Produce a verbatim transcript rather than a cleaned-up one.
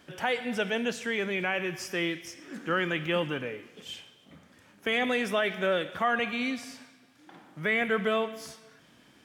titans of industry in the United States during the Gilded Age. Families like the Carnegies, Vanderbilts,